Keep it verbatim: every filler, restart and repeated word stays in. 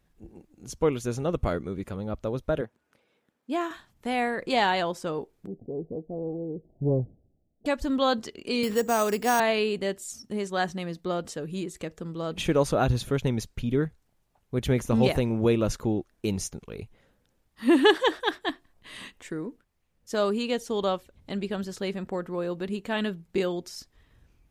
spoilers, there's another pirate movie coming up that was better. Yeah, fair. Yeah, I also... Yeah. Captain Blood is about a guy that's... His last name is Blood, so he is Captain Blood. Should also add his first name is Peter, which makes the whole yeah. thing way less cool instantly. True. So he gets sold off and becomes a slave in Port Royal, but he kind of builds